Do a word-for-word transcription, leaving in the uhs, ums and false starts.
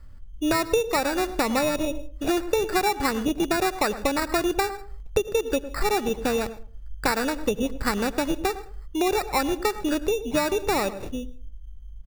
ନବୀକରଣ ସମୟରେ ରୋଷେଇ ଘର ଭାଙ୍ଗିଯିବାର କଳ୍ପନା କରିବା ଟିକେ ଦୁଃଖର ବିଷୟ, କାରଣ ସେହି ସ୍ଥାନ ସହିତ ମୋର ଅନେକ ସ୍ମୃତି ଜଡ଼ିତ ଅଛି।